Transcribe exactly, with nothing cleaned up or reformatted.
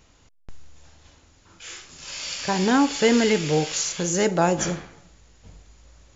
канал фэмили бокс зе бади